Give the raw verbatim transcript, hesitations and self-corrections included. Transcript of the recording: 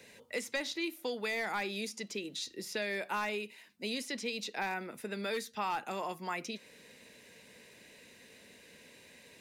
especially for where I used to teach. So I, I used to teach um, for the most part of, of my teaching